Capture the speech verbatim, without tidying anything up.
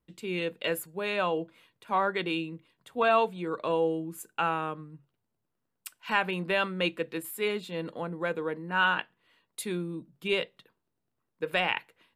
as well, targeting twelve-year-olds, um, having them make a decision on whether or not to get the V A C.